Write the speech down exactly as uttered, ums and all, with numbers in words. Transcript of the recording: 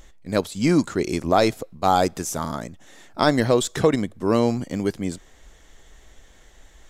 and helps you create a life by design. I'm your host, Cody McBroom, and with me is